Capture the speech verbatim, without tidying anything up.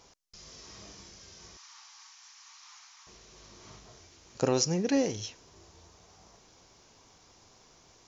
грозный грей